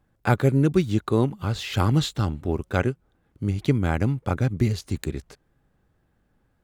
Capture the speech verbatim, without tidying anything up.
اگر نہٕ بہٕ یہ کٲم از شامس تام پوٗرٕ کرٕ، مےٚ ہیٚکہ میڈم پگاہ بے عزتی کٔرتھ۔